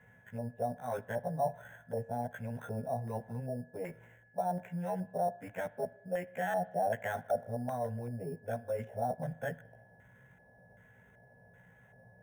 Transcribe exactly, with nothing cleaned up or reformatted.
ខ្ញុំចង់ឲ្យតែប៉ុណ្ណោះដោយសារខ្ញុំឃើញអស់លោកងងពេកបានខ្ញុំប្រាប់ពីការពុតនៃការចារកម្មឥតខ្មោចមួយនេះដើម្បីឆ្លាតបន្តិច